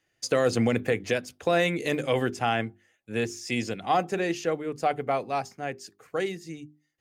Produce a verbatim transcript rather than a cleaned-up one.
Stars and Winnipeg Jets playing in overtime this season. On today's show, we will talk about last night's crazy